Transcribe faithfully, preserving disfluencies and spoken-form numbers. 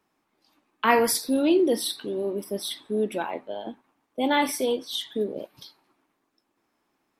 I was screwing the screw with a screwdriver, then I said screw it.